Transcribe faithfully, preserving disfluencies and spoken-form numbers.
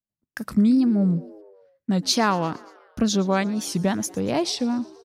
как минимум начало проживания себя настоящего